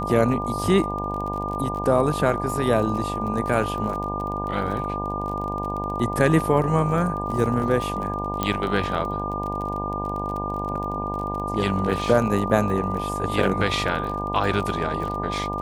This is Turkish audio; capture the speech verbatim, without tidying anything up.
Yani iki iddialı şarkısı geldi şimdi karşıma. Evet. İtali Forma mı? yirmi beş mi? yirmi beş abi. yirmi beş. Ben de ben de yirmi beş seçerdim. yirmi beş yani. Ayrıdır ya yirmi beş.